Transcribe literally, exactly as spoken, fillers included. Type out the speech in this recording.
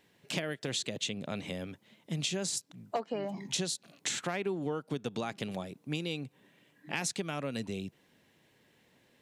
character sketching on him and just okay. just try to work with the black and white, meaning ask him out on a date.